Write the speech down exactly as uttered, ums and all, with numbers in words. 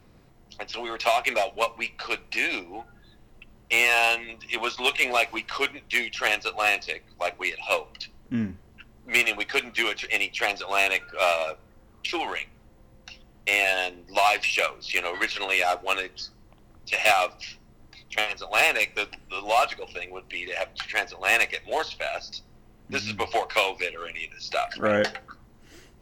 And so we were talking about what we could do, and it was looking like we couldn't do transatlantic like we had hoped. Mm. Meaning we couldn't do any transatlantic uh, touring and live shows. You know, originally I wanted to have transatlantic. The, the logical thing would be to have transatlantic at Morse Fest. This mm-hmm. is before COVID or any of this stuff. Right.